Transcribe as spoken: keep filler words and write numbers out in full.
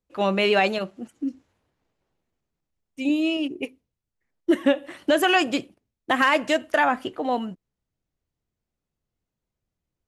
como medio año. Sí. No solo yo, ajá, yo trabajé como